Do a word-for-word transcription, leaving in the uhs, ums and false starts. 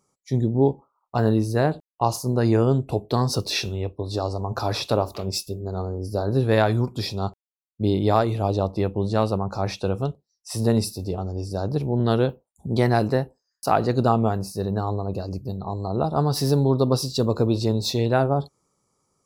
Çünkü bu analizler aslında yağın toptan satışının yapılacağı zaman karşı taraftan istenilen analizlerdir veya yurt dışına bir yağ ihracatı yapılacağı zaman karşı tarafın sizden istediği analizlerdir. Bunları genelde sadece gıda mühendisleri ne anlama geldiklerini anlarlar ama sizin burada basitçe bakabileceğiniz şeyler var.